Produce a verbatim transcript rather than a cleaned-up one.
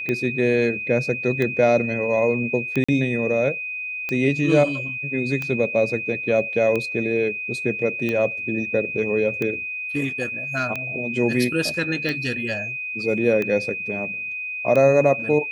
किसी के कह सकते हो कि प्यार में हो और उनको फील नहीं हो रहा है, तो ये चीज़ हम्म आप हम्म हम्म। म्यूजिक से बता सकते हैं कि आप क्या उसके लिए, उसके प्रति आप फील करते हो, या फिर फील कर रहे हैं, हाँ हाँ। आपको जो भी एक्सप्रेस करने का एक जरिया है। जरिया है कह सकते हैं आप। और अगर आपको बिल्कुल।